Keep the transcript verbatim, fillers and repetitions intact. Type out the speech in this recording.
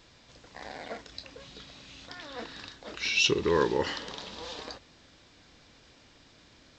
She's so adorable.